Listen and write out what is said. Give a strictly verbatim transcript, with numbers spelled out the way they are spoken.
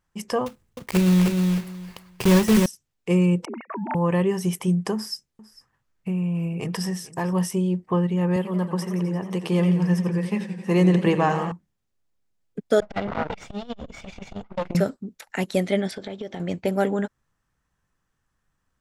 Visto que, que a veces eh, tienen como horarios distintos. Eh, entonces, algo así podría haber una posibilidad de que ella misma sea su propio jefe. Sería en el privado. Totalmente, sí, sí, sí, sí. De Ok. hecho, aquí entre nosotras yo también tengo algunos